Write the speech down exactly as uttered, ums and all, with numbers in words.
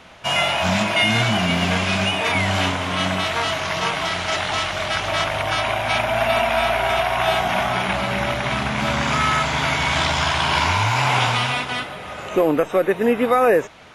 So, und das war definitiv alles.